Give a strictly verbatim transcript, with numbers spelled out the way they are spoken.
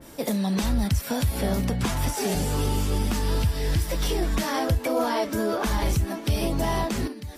In my mind, let's fulfill the prophecy. Who's the cute guy with the wide blue eyes and the big bad?